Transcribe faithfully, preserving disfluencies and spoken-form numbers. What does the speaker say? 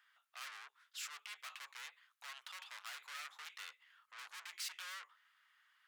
আৰু শ্ৰুতি পাঠকে কণ্ঠত সহায় কৰাৰ সৈতে ৰঘু দীক্ষিতৰ